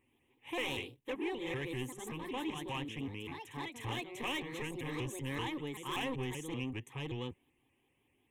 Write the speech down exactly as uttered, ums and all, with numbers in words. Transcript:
Hey, the real trick is somebody's watching me. Type, type, type, gentle listener. I was, I was singing the title of